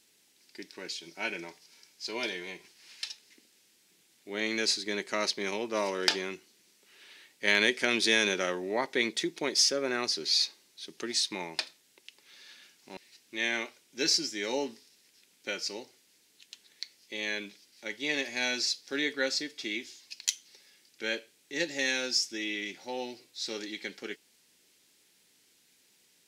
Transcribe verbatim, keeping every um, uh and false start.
Good question. I don't know. So anyway, weighing this is going to cost me a whole dollar again. And it comes in at a whopping two point seven ounces. So pretty small. Now, this is the old Petzl. And again, it has pretty aggressive teeth. But it has the hole so that you can put a